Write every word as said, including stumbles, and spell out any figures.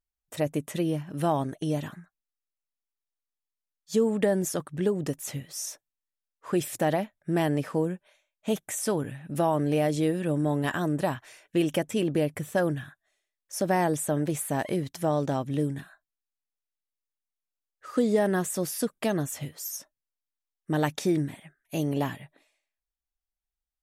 trettiotre Vaneran. Jordens och blodets hus. Skiftare, människor, häxor, vanliga djur och många andra vilka tillber Kuthona, såväl som vissa utvalda av Luna. Skyarnas och suckarnas hus. Malakimer, änglar.